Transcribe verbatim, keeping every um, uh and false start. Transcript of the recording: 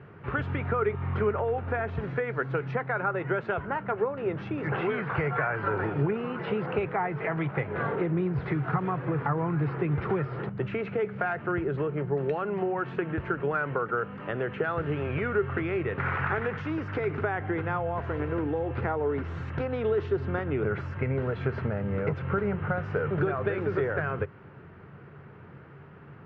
Crispy coating to an old-fashioned favorite. So check out how they dress up macaroni and cheese. Cheesecake eyes. We Cheesecake Eyes everything. It means to come up with our own distinct twist. The Cheesecake Factory is looking for one more signature glam burger, and they're challenging you to create it. And the Cheesecake Factory now offering a new low-calorie, Skinnylicious menu. Their Skinnylicious menu. It's pretty impressive. Good now, things this is here. Astounding.